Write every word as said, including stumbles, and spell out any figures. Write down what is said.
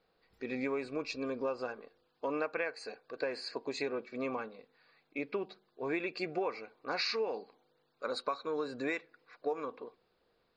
перед его измученными глазами. Он напрягся, пытаясь сфокусировать внимание. И тут, о великий Боже, нашел! Распахнулась дверь в комнату,